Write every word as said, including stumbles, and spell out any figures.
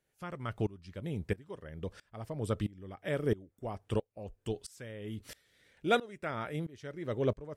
farmacologicamente, ricorrendo alla famosa pillola R U quattro otto sei. La novità invece arriva con l'approvazione